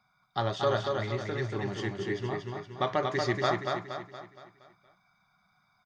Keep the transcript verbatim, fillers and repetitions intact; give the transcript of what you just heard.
Aleshores ministre d'Informació i Turisme, va participar